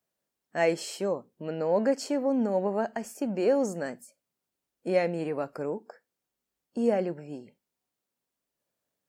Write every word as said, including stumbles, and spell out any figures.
А еще много чего нового о себе узнать. И о мире вокруг, и о любви.